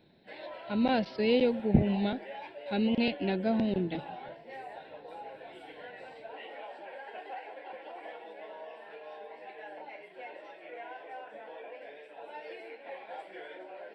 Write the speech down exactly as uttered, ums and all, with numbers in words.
amaso ye yo guhuma hamwe na gahunda